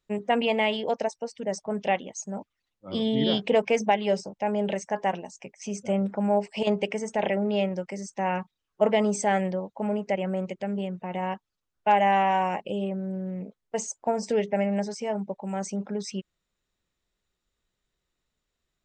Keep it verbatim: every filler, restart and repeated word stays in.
también hay otras posturas contrarias, ¿no? Claro, Y mira, creo que es valioso también rescatarlas, que existen claro, como gente que se está reuniendo, que se está organizando comunitariamente también para, para em, pues construir también una sociedad un poco más inclusiva.